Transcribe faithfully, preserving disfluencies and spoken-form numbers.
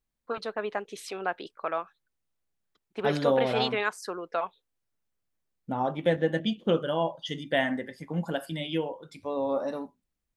cui giocavi tantissimo da piccolo? Tipo il tuo preferito in Allora, assoluto? no, dipende da piccolo, però cioè dipende, perché comunque alla fine io tipo ero